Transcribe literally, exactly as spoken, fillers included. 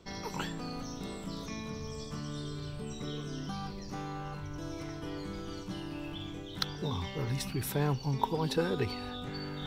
Well, at least we found one quite early.